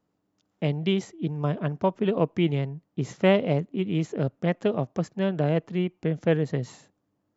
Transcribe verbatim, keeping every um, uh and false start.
And this, in my unpopular opinion, is fair as it is a matter of personal dietary preferences.